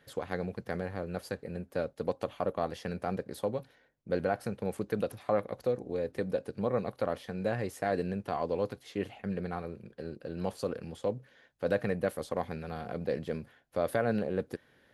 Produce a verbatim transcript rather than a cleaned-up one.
أسوأ حاجة ممكن تعملها لنفسك إن أنت تبطل حركة علشان أنت عندك إصابة. بل بالعكس، أنت المفروض تبدأ تتحرك أكتر وتبدأ تتمرن أكتر، علشان ده هيساعد إن أنت عضلاتك تشيل الحمل من على ال- ال- المفصل المصاب. فده كان الدافع صراحة إن أنا أبدأ الجيم. ففعلا اللي